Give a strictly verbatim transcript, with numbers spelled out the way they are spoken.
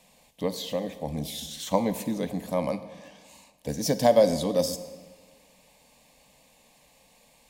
Du hast es schon angesprochen, ich schaue mir viel solchen Kram an. Das ist ja teilweise so, dass es